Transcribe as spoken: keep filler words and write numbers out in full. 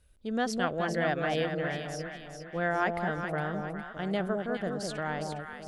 You must not wonder at my ignorance. Where I come from, I never heard of a strike.